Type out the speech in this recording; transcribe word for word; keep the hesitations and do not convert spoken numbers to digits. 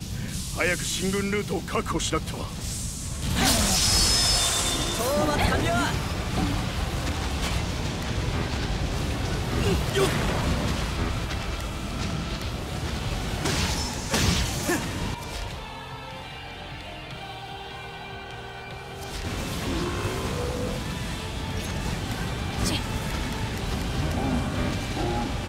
早く進軍ルートを確保しなくては。討伐完了。よっ。